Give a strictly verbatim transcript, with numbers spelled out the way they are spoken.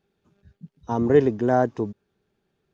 I'm really glad to